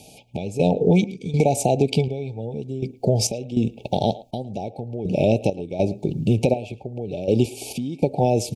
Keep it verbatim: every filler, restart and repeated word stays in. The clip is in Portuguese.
Mas é um engraçado que meu irmão, ele consegue a- andar com mulher, tá ligado? Interagir com mulher. Ele fica com as